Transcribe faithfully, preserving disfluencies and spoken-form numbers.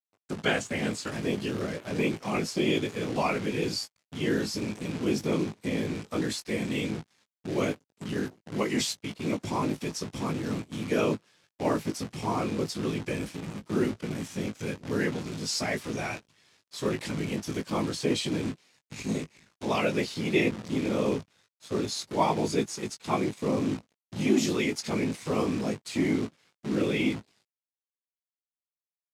the best answer. I think you're right. I think, honestly, it, it, a lot of it is years and, and wisdom and understanding what you're, what you're speaking upon, if it's upon your own ego or if it's upon what's really benefiting the group. And I think that we're able to decipher that sort of coming into the conversation. And a lot of the heated, you know, sort of squabbles, it's it's coming from, usually it's coming from like two really